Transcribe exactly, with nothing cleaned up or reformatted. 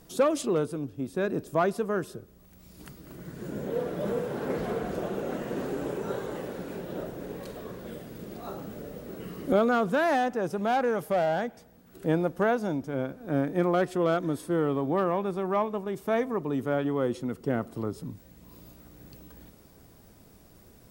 Socialism, he said, it's vice versa. Well, now that, as a matter of fact, in the present uh, uh, intellectual atmosphere of the world, is a relatively favorable evaluation of capitalism.